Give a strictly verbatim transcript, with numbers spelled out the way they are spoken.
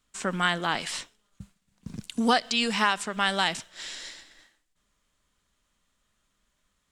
for my life? What do you have for my life?